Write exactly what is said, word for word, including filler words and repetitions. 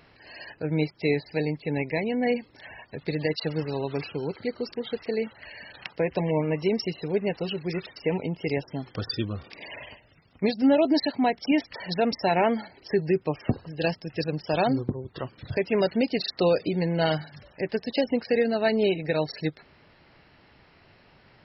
вместе с Валентиной Ганиной. Передача вызвала большой отклик у слушателей, поэтому, надеемся, сегодня тоже будет всем интересно. Спасибо. Международный шахматист Жамсаран Цыдыпов. Здравствуйте, Жамсаран. Доброе утро. Хотим отметить, что именно этот участник соревнований играл вслепую.